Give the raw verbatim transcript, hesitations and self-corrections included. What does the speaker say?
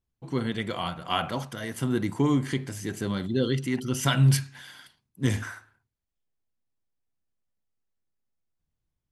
Wo ich mir denke: „Ah, ah doch, da jetzt haben sie die Kurve gekriegt, das ist jetzt ja mal wieder richtig interessant.“